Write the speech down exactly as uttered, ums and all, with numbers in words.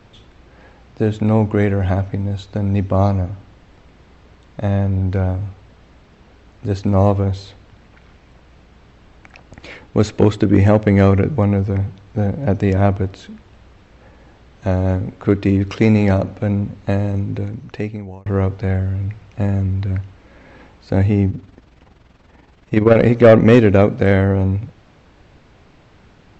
There's no greater happiness than Nibbana. And uh, this novice was supposed to be helping out at one of the, the at the abbot's uh, kuti, cleaning up and and uh, taking water out there, and, and uh, so he he went he got made it out there, and